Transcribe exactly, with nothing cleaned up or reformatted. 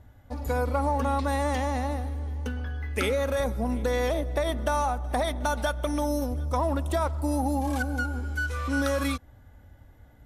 कर रहा मैं तेरे हुंदे टेढ़ा टेढ़ा जट नूं कौन चाकू मेरी